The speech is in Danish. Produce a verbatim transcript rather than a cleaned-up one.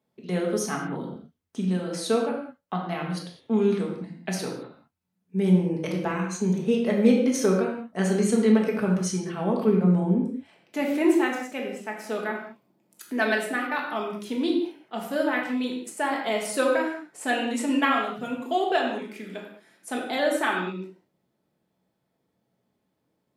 lavet på samme måde. De lavede af sukker og nærmest udelukkende af sukker. Men er det bare sådan helt almindelig sukker? Altså ligesom det, man kan komme på sin havregryn om morgenen? Der findes faktisk forskellige slags sukker. Når man snakker om kemi og fødevarekemi, så er sukker sådan ligesom navnet på en gruppe af molekyler, som alle sammen